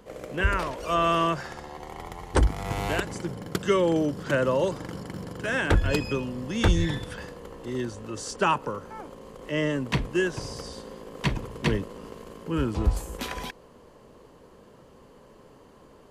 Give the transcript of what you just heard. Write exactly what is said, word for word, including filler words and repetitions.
Now, uh, that's the go pedal. That, I believe, is the stopper. And this, wait, what is this?